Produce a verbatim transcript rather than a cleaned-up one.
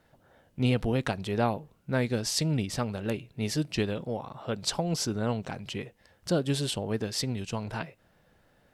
你也不会感觉到那一个心理上的累，你是觉得哇很充实的那种感觉，这就是所谓的心流状态。